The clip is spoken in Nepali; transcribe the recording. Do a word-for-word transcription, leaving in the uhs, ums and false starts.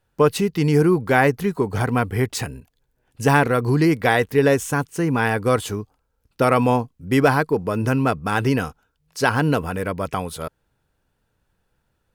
पछि तिनीहरू गायत्रीको घरमा भेट्छन्, जहाँ रघुले गायत्रीलाई साँच्चै माया गर्छु तर म विवाहको बन्धनमा बाँधिन चाहन्न भनेर बताउँछ।